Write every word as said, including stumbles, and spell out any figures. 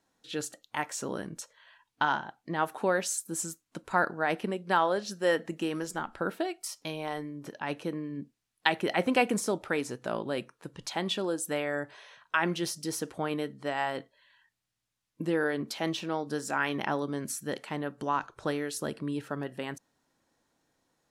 just excellent. Uh, now, of course, this is the part where I can acknowledge that the game is not perfect, and I can, I can, I think I can still praise it though. Like, the potential is there. I'm just disappointed that there are intentional design elements that kind of block players like me from advancing.